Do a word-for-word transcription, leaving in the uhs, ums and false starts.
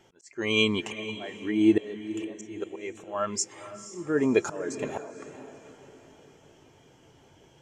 on the screen. You can't quite read it. You can't see the waveforms. Inverting the colors can help.